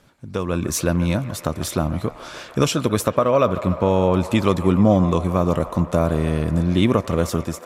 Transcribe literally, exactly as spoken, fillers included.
Dawla al-Islamia, lo Stato islamico, ed ho scelto questa parola perché è un po' il titolo di quel mondo che vado a raccontare nel libro attraverso le testimonianze